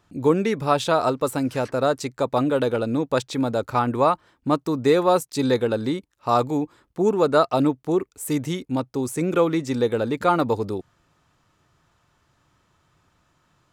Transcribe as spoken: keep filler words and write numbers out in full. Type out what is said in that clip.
ಗೊಂಡಿ ಭಾಷಾ ಅಲ್ಪಸಂಖ್ಯಾತರ ಚಿಕ್ಕ ಪಂಗಡಗಳನ್ನು ಪಶ್ಚಿಮದ ಖಾಂಡ್ವಾ ಮತ್ತು ದೇವಾಸ್ ಜಿಲ್ಲೆಗಳಲ್ಲಿ ಹಾಗೂ ಪೂರ್ವದ ಅನುಪ್ಪುರ್, ಸಿಧಿ ಮತ್ತು ಸಿಂಗ್ರೌಲಿ ಜಿಲ್ಲೆಗಳಲ್ಲಿ ಕಾಣಬಹುದು.